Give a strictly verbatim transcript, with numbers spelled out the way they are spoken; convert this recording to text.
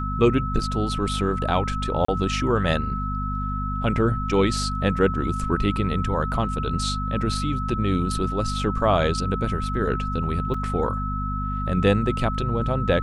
Loaded pistols were served out to all the Shure men. Hunter, Joyce, and Redruth were taken into our confidence, and received the news with less surprise and a better spirit than we had looked for. And then the captain went on deck